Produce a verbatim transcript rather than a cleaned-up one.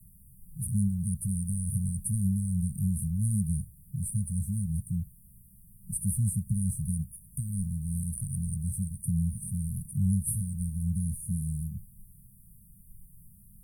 Of neem dat twee dagen na twee maanden overleden. Dus dat was jammer. Toen is de vicepresident Tyler, die heeft daarna de zaak nog, uh, nog verder een beetje... Uh,